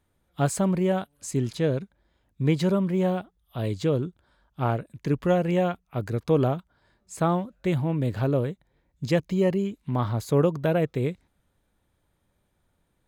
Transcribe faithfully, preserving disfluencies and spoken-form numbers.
ᱟᱥᱟᱢ ᱨᱮᱭᱟᱜ ᱥᱤᱞᱪᱚᱨ, ᱢᱤᱡᱳᱨᱟᱢ ᱨᱮᱭᱟᱜ ᱟᱭᱡᱚᱞ ᱟᱨ ᱛᱨᱤᱯᱩᱨᱟ ᱨᱮᱭᱟᱜ ᱟᱜᱚᱨᱛᱚᱞᱟ ᱥᱟᱣ ᱛᱮᱦᱚᱸ ᱢᱮᱜᱷᱟᱞᱚᱭ ᱡᱟᱹᱛᱤᱭᱟᱹᱨᱤ ᱢᱟᱦᱟᱥᱚᱲᱚᱠ ᱫᱟᱨᱟᱭ ᱛᱮ